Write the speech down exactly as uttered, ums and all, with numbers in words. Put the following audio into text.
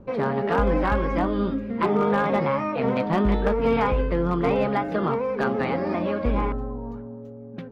Cho nó có mười sáu mười sống, anh muốn nói đó là em đẹp hơn hết bất cứ ai. Từ hôm nay em là số một, còn coi anh là hiếu thứ hai.